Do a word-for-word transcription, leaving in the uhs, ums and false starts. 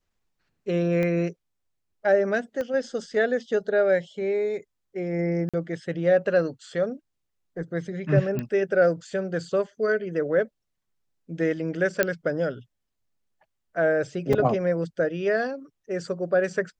Eh, Además de redes sociales, yo trabajé eh, lo que sería traducción, Ujú. específicamente traducción de software y de web, del inglés al español. Así que lo Wow. que me gustaría es ocupar esa